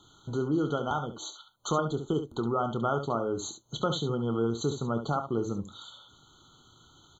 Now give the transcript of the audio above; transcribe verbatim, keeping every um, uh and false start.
the real dynamics, trying to fit the random outliers, especially when you have a system like capitalism.